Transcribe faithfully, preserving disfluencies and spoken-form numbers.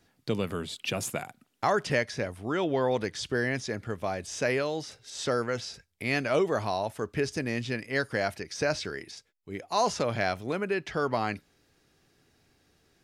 delivers just that. Our techs have real-world experience and provide sales, service, and overhaul for piston engine aircraft accessories. We also have limited turbine